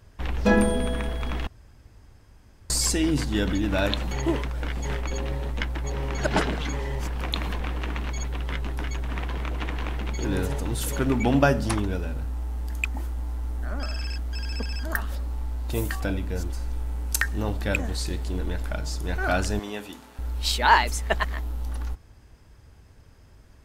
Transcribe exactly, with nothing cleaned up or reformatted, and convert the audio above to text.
seis de habilidade. Beleza, estamos ficando bombadinho, galera. Quem que tá ligando? Não quero você aqui na minha casa. Minha casa é minha vida. Chives.